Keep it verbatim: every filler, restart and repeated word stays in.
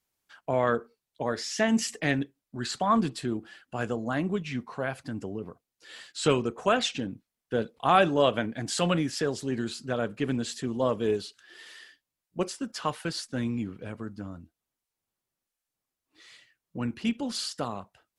are, are sensed and responded to by the language you craft and deliver. So the question that I love, and, and so many sales leaders that I've given this to love, is, what's the toughest thing you've ever done? When people stop